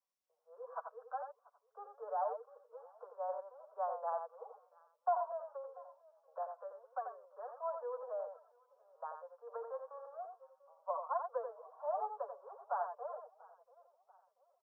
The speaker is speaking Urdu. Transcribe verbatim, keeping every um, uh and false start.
یہ حقیقت کہ کرائے کی اس تجارتی جائیداد میں پہلے سے ہی دفتری فرنیچر موجود ہے۔ لاگت کی بچت کے لیے بہت بڑی حیرت انگیز بات ہے۔